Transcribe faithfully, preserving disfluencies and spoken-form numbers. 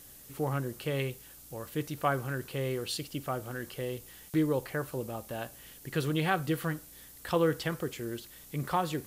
four hundred K or fifty-five hundred K or sixty-five hundred K. Be real careful about that, because when you have different color temperatures, it can cause your